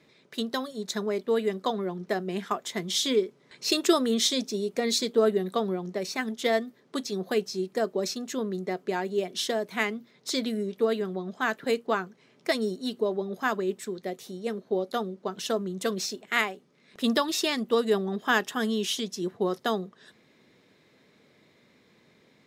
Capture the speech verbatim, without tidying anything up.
屏东已成为多元共融的美好城市。新住民市集更是多元共融的象征，不仅汇集各国新住民的表演设摊，致力于多元文化推广，更以异国文化为主的体验活动广受民众喜爱。屏东县多元文化创意市集活动